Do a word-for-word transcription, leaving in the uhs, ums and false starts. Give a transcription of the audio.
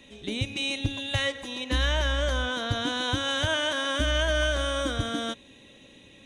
لملتنا